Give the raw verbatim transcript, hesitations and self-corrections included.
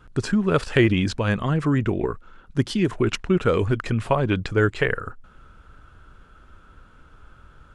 The two left Hades by an ivory door, the key of which Pluto had confided to their care.